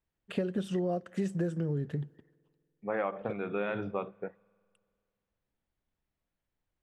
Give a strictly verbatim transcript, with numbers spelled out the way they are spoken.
खेल की शुरुआत किस देश में हुई थी? भाई ऑप्शन दे दो यार इस बात पे।